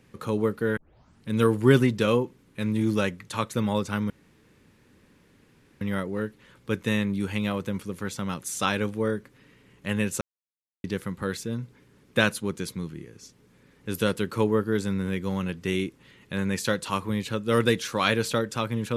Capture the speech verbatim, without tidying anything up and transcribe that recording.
a coworker, and they're really dope, and you like talk to them all the time when you're at work, but then you hang out with them for the first time outside of work, and it's like a different person. That's what this movie is. Is that they're coworkers, and then they go on a date, and then they start talking to each other, or they try to start talking to each other